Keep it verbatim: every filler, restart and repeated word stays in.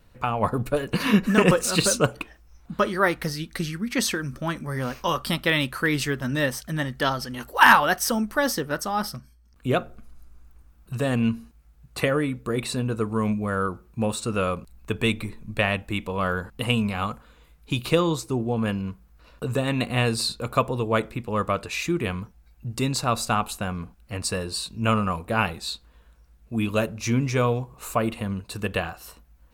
power, but no, but it's just but, like. But you're right, because you, cause you reach a certain point where you're like, oh, it can't get any crazier than this, and then it does, and you're like, wow, that's so impressive, that's awesome. Yep. Then Terry breaks into the room where most of the, the big bad people are hanging out. He kills the woman. Then as a couple of the white people are about to shoot him, Dinshaw stops them and says, no, no, no, guys, we let Junjo fight him to the death.